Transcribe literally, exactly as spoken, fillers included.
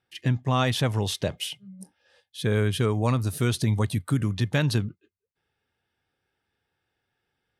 imply several steps. Mm-hmm. So, so one of the first things what you could do depends a